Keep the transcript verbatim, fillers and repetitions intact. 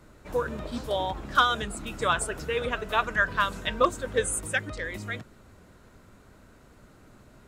Important people come and speak to us. Like today we had the governor come and most of his secretaries, frankly.